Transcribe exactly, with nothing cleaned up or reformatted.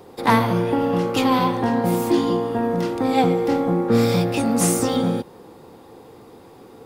I can feel it, can see